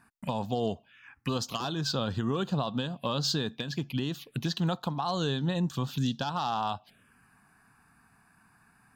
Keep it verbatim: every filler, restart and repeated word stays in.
og hvor både Astralis og Heroic har været med, og også øh, danske Glaive, og det skal vi nok komme meget øh, mere ind på, fordi der har